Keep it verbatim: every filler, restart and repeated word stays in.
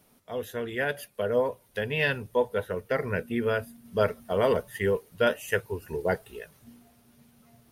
Els aliats, però, tenien poques alternatives per a l'elecció de Txecoslovàquia.